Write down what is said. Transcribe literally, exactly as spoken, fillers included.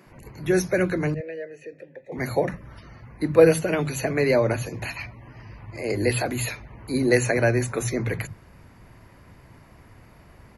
Yo espero que mañana ya me sienta un poco mejor y pueda estar aunque sea media hora sentada. Eh, les aviso y les agradezco siempre que...